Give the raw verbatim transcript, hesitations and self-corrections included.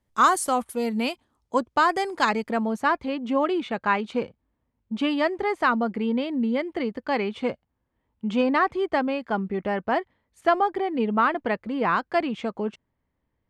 આ સોફ્ટવેરને ઉત્પાદન કાર્યક્રમો સાથે જોડી શકાય છે, જે યંત્રસામગ્રીને નિયંત્રિત કરે છે, જેનાથી તમે કમ્પ્યુટર પર સમગ્ર નિર્માણ પ્રક્રિયા કરી શકો.